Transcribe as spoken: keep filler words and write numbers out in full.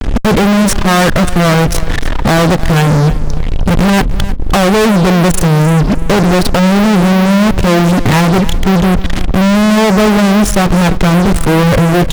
in his heart of hearts all the time. It had always been the same. It was only one occasion added to the innumerable ones that had come before in which